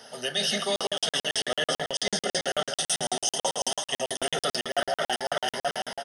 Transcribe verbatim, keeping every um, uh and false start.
De México, señores y señores, como siempre, me da muchísimo gusto que nos permitas llegar a llegar a llegar